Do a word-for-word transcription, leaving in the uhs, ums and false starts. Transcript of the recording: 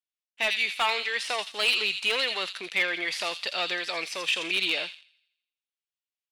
Have you found yourself lately dealing with comparing yourself to others on social media?